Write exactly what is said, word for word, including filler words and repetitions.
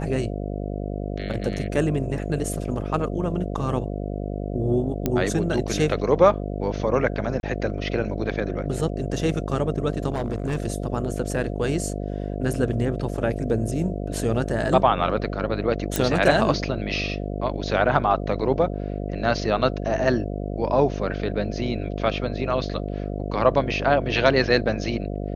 جاي. فانت بتتكلم ان احنا لسه في المرحله الاولى من الكهرباء و- ووصلنا. انت هيمدوك شايف التجربة ووفروا لك كمان الحتة المشكلة الموجودة فيها دلوقتي. بالظبط، انت شايف الكهرباء دلوقتي طبعا بتنافس، طبعا نازله بسعر كويس، نازله بان هي بتوفر عليك البنزين، صيانات اقل، طبعا عربيات الكهرباء دلوقتي صيانات وسعرها اقل. اصلا مش اه وسعرها مع التجربة انها صيانات اقل واوفر في البنزين، ما بتدفعش بنزين اصلا، والكهرباء مش أغ... مش غالية زي البنزين.